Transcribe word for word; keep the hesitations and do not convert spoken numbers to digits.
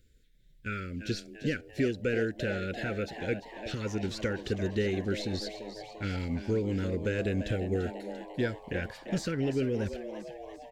um, just, yeah, feels better to have a, a positive start to the day versus um, rolling out of bed into work. Yeah. Yeah. Let's talk a little bit about that.